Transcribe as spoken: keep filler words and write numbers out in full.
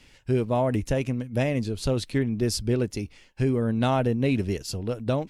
who have already taken advantage of Social Security and disability who are not in need of it. So don't